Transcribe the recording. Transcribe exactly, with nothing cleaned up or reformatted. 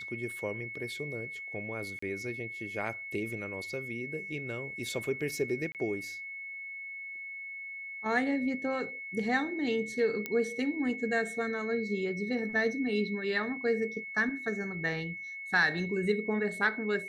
de forma impressionante, como às vezes a gente já teve na nossa vida e não, e só foi perceber depois. Olha, Vitor, realmente eu gostei muito da sua analogia, de verdade mesmo, e é uma coisa que tá me fazendo bem, sabe? Inclusive, conversar com você